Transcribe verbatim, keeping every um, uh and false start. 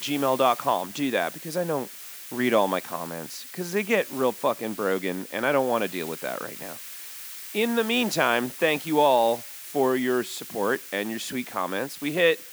gmail dot com. Do that, because I don't read all my comments, because they get real fucking broken, and I don't want to deal with that right now. In the meantime, thank you all for your support and your sweet comments. We hit